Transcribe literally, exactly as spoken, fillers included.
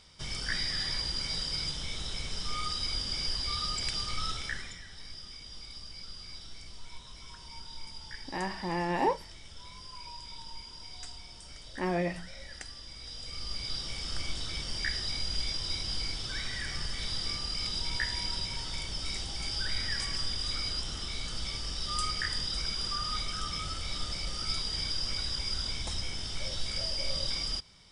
Ajá. A ver.